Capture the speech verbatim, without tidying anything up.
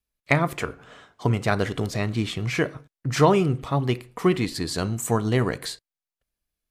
After 后面加的是动词 ing 形式 drawing public criticism for lyrics